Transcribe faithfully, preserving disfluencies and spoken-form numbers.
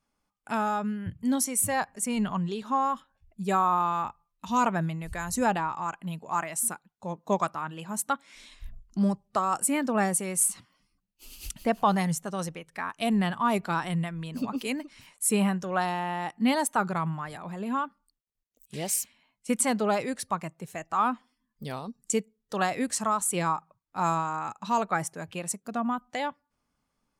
Öm, no siis se, siinä on lihaa ja harvemmin nykyään syödään ar, niin kuin arjessa, ko- kokotaan lihasta, mutta siihen tulee siis, Teppo on tehnyt sitä tosi pitkään, ennen aikaa, ennen minuakin. Siihen tulee neljäsataa grammaa jauhelihaa. Yes. Sitten siihen tulee yksi paketti fetaa. Joo. Sitten tulee yksi rasia äh, halkaistuja kirsikkotomaatteja.